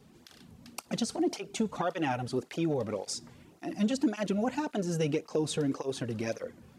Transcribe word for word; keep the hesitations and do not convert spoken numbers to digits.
I just want to take two carbon atoms with p orbitals, and, and just imagine what happens as they get closer and closer together.